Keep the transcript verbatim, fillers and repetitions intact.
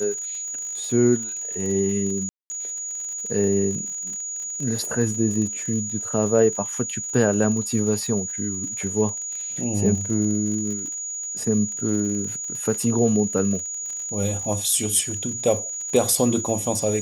seul et, et le stress des études, du travail, parfois tu perds la motivation, tu, tu vois. C'est un Mhm. peu, c'est un peu fatigant mentalement. Ouais, en- sur- surtout que t'as personne de confiance avec